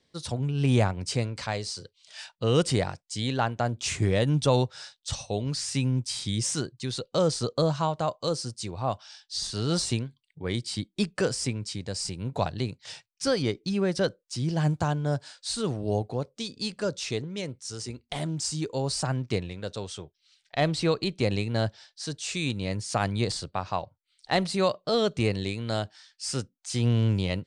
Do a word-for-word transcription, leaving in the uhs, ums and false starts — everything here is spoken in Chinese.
是从两千开始，而且啊，吉兰丹全州从星期四，就是二十二号到二十九号实行为期一个星期的行管令。这也意味着吉兰丹呢是我国第一个全面执行 M C O 三点零 的州属。M C O 一点零 呢是去年三月十八号， M C O 二点零 呢是今年